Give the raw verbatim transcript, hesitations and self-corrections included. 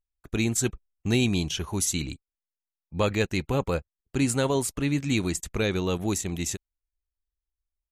принцип наименьших усилий. Богатый папа признавал справедливость правила восемьдесят